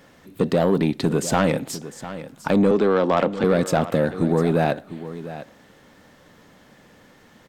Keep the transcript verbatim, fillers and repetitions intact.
fidelity to the science. I know there are a lot of playwrights out there who worry that